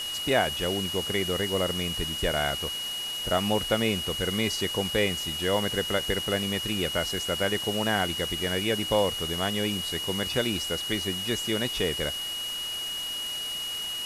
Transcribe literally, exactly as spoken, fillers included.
Spiaggia, unico credo regolarmente dichiarato. Tra ammortamento, permessi e compensi, geometre per planimetria, tasse statali e comunali, capitaneria di porto, demanio I N P S e commercialista, spese di gestione eccetera,